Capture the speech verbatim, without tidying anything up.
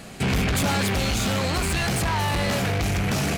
Transmission lost in time.